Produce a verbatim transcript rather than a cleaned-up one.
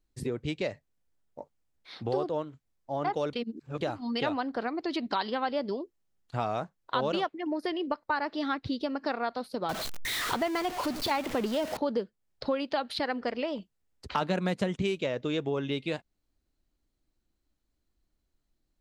हो, ठीक है? बहुत तो ऑन ऑन कॉल हो क्या? मेरा क्या? मन कर रहा है मैं तुझे गालियां वालियां दूं। हाँ अब और भी अपने मुंह से नहीं बक पा रहा कि हाँ ठीक है मैं कर रहा था उससे बात। अबे मैंने खुद चैट पढ़ी है, खुद, थोड़ी तो अब शर्म कर ले। अगर मैं चल ठीक है तो ये बोल रही है कि